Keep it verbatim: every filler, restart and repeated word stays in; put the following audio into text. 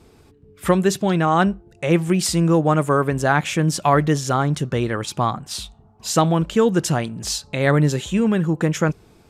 From this point on, every single one of Erwin's actions are designed to bait a response. Someone killed the Titans. Eren is a human who can trans-